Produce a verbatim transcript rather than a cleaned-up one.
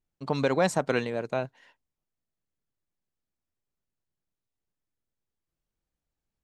Con vergüenza, pero en libertad.